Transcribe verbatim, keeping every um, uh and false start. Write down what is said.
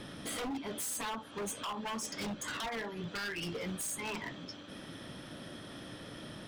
The thing itself was almost entirely buried in sand.